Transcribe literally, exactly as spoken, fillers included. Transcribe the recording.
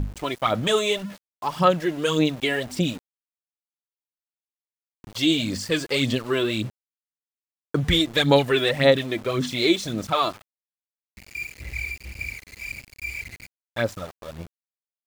twenty-five million, one hundred million guaranteed. Jeez, his agent really beat them over the head in negotiations, huh? That's not funny.